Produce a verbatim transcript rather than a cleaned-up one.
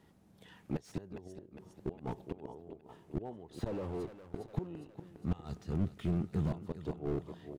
مسنده ومقطوعه ومرسله وكل ما تمكن إضافته